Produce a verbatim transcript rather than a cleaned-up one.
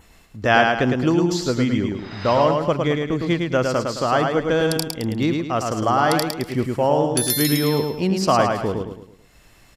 That concludes the video. Don't forget to hit the subscribe button and give us a like if you found this video insightful.